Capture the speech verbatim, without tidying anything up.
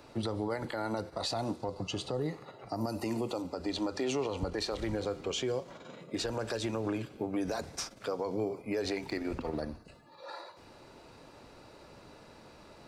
Fins al govern que han anat passant pel consistori han mantingut en petits matisos les mateixes línies d'actuació i sembla que hagin oblidat que a Begur hi ha gent que hi viu tot l'any.